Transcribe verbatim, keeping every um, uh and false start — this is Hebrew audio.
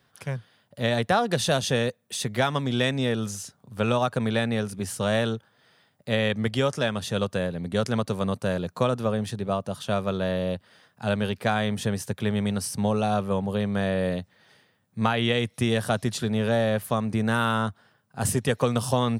כן. הייתה הרגשה ש, שגם המילניאלס, ולא רק המילניאלס בישראל, מגיעות להם השאלות האלה, מגיעות להם התובנות האלה. כל הדברים שדיברת עכשיו על, על אמריקאים שמסתכלים ימינה שמאלה ואומרים, מה יהיה איתי, איך העתיד שלי נראה, איפה המדינה, עשיתי הכל נכון,